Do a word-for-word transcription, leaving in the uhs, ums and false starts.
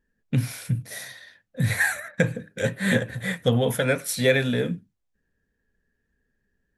طب هو فنان سجاري اللي...